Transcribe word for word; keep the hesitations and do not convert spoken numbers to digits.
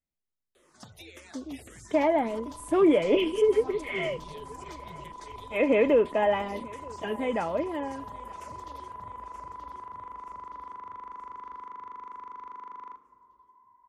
Khá là thú vị. hiểu hiểu được à, là sự thay đổi ha.